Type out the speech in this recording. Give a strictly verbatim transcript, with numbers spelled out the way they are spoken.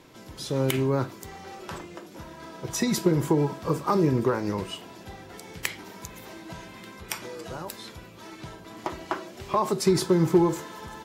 So uh, a teaspoonful of onion granules, half a teaspoonful of